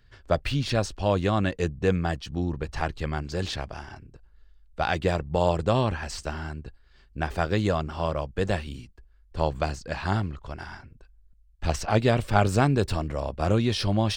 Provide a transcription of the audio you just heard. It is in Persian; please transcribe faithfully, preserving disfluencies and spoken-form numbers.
و پیش از پایان عده مجبور به ترک منزل شوند و اگر باردار هستند نفقه آنها را بدهید تا وضع حمل کنند. پس اگر فرزندتان را برای شما